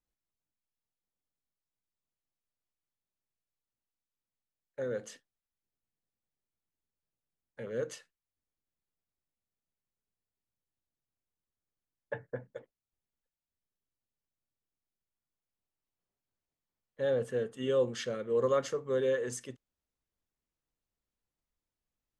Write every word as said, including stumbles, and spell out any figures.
Evet. Evet. Evet, evet, iyi olmuş abi. Oralar çok böyle eski